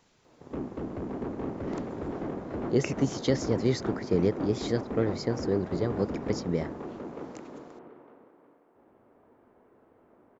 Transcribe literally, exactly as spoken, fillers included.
Если ты сейчас не ответишь, сколько тебе лет, я сейчас отправлю всем своим друзьям водки про тебя.